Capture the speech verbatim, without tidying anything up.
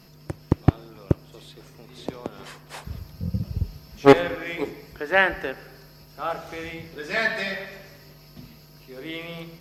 Allora, non so se funziona. Cerri. Presente. Carperi. Presente. Fiorini.